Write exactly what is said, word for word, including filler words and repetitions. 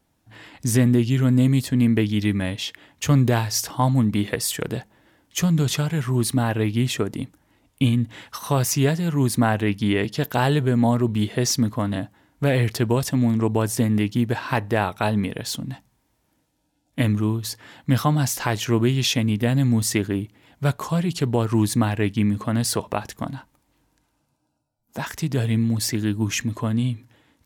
زندگی رو نمیتونیم بگیریمش چون دست هامون بی‌حس شده، چون دچار روزمرگی شدیم. این خاصیت روزمرگیه که قلب ما رو بی‌حس میکنه و ارتباطمون رو با زندگی به حداقل میرسونه. امروز میخوام از تجربه شنیدن موسیقی و کاری که با روزمرگی میکنه صحبت کنم. وقتی داریم موسیقی گوش میکنیم،